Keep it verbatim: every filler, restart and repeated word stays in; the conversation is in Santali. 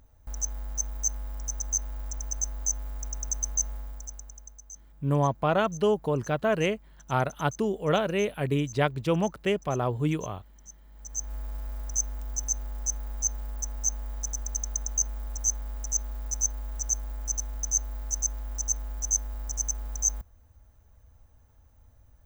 ᱱᱚᱣᱟ ᱯᱟᱨᱟᱵᱽ ᱫᱚ ᱠᱳᱞᱠᱟᱛᱟ ᱨᱮ ᱟᱨ ᱟᱹᱛᱩ ᱚᱲᱟᱜ ᱨᱮ ᱟᱹᱰᱤ ᱡᱟᱠᱡᱚᱢᱚᱠ ᱛᱮ ᱯᱟᱞᱟᱣ ᱦᱩᱭᱩᱜᱼᱟ ᱾